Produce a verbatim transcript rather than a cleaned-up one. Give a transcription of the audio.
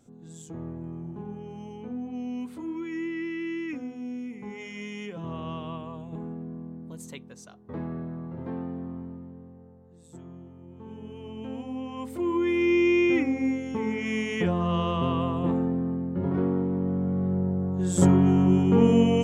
So we are. Let's take this up. So we are. So